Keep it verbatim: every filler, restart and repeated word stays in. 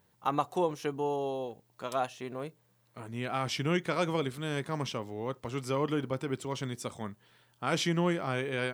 המקום שבו קרה השינוי? אני, השינוי קרה כבר לפני כמה שבועות, פשוט זה עוד לא התבטא בצורה של ניצחון. היה שינוי,